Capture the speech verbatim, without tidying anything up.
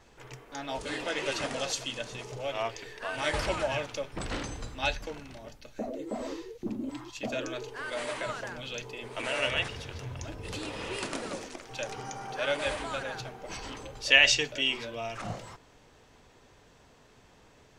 Ah no, perché qua rifacciamo la sfida, sei fuori. Ah, Malcolm morto. Malcolm morto. Citare un altro programma che era famoso ai tempi. A me non è mai piaciuto, non è mai piaciuto. Cioè, c'era delle puntate che c'è un po' schifo. Se esce Pigs, guarda.